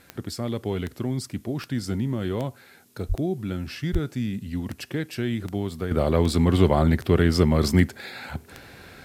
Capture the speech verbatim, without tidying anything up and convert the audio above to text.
Napisala po elektronski pošti, zanimajo, kako blanširati jurčke, če jih bo zdaj dala v zamrzovalnik, torej zamrzniti.